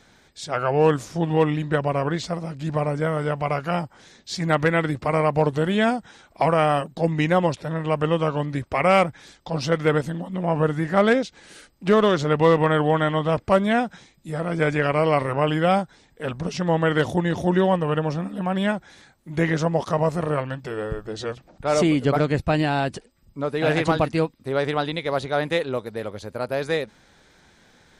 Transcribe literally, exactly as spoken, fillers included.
Se acabó el fútbol limpia parabrisas, de aquí para allá, de allá para acá, sin apenas disparar a portería. Ahora combinamos tener la pelota con disparar, con ser de vez en cuando más verticales. Yo creo que se le puede poner buena nota a España y ahora ya llegará la reválida el próximo mes de junio y julio, cuando veremos en Alemania de que somos capaces realmente de, de ser. Claro, sí, yo creo que España... No, te iba a decir, Mal, partido... te iba a decir Maldini, que básicamente lo que, de lo que se trata es de...